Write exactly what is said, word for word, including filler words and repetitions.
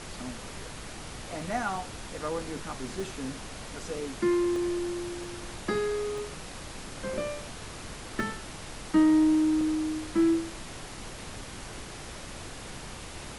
And now, if I were to do a composition, let's say,